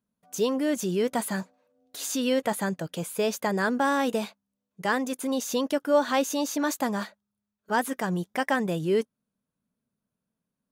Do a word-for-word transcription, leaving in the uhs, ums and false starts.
神宮寺勇太さん、岸優太さんと結成したナンバーアイで元日に新曲を配信しましたが、わずかみっかかんで YouTube